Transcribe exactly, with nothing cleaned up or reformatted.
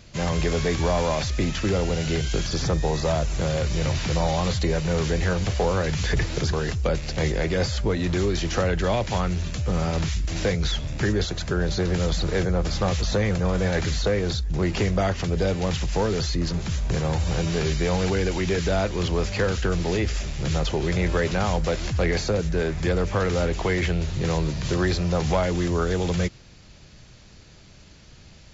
now and give a big rah-rah speech. We got to win a game. It's as simple as that. Uh, you know, in all honesty, I've never been here before. I was worried, but I, I guess what you do is you try to draw upon um, things, previous experience, even if, even if it's not the same. The only thing I could say is we came back from the dead once before this season, you know, and the, the only way that we did that was with character and belief, and that's what we need right now. But like I said, the, the other part of that equation, you know, the, the reason that why we were able to make